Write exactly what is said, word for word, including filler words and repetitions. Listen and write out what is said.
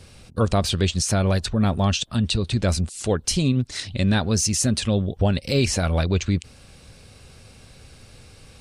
Earth observation satellites were not launched until two thousand fourteen, and that was the Sentinel one A satellite, which we've